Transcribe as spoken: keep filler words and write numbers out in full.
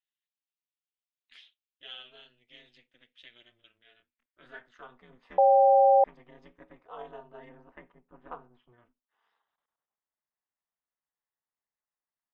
Yani ben gelecekte pek bir şey göremiyorum yani. Özellikle şu anki ülke gelecekte pek aynı anda yerimizde pek duracağımızı düşünüyorum.